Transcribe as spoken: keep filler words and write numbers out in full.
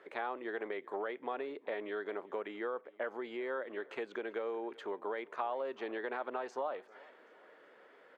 account, you're going to make great money, and you're going to go to Europe every year, and your kid's going to go to a great college, and you're going to have a nice life.